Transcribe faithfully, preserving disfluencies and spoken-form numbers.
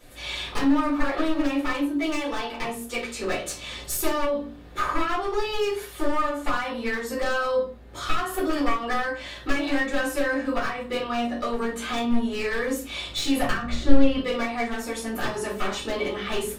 And more importantly, when I find something I like, I stick to it. So probably four or five years ago, possibly longer, my hairdresser, who I've been with over ten years, she's actually been my hairdresser since I was a freshman in high school.